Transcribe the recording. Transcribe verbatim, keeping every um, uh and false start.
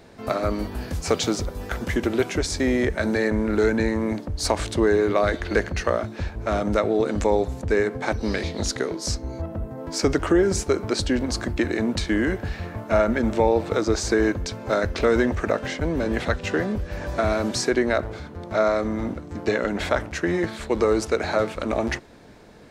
Um, such as computer literacy and then learning software like Lectra um, that will involve their pattern making skills. So the careers that the students could get into um, involve, as I said, uh, clothing production, manufacturing, um, setting up um, their own factory for those that have an entrepreneur.